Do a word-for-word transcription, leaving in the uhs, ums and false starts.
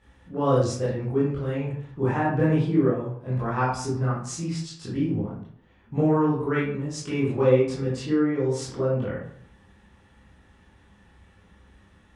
was that in Gwynplaine, who had been a hero, and perhaps had not ceased to be one, moral greatness gave way to material splendor.